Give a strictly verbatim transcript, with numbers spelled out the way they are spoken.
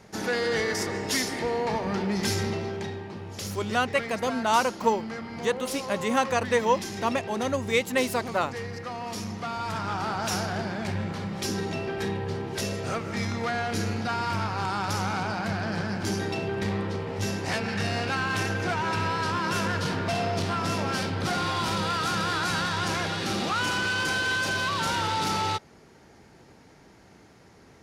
ਫੁੱਲਾਂ ਤੇ ਕਦਮ ਨਾ ਰੱਖੋ। ਜੇ ਤੁਸੀਂ ਅਜਿਹਾ ਕਰਦੇ ਹੋ ਤਾਂ ਮੈਂ ਉਹਨਾਂ ਨੂੰ ਵੇਚ ਨਹੀਂ ਸਕਦਾ।